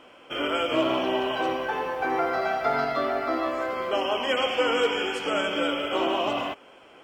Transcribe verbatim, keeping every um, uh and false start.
La mia fede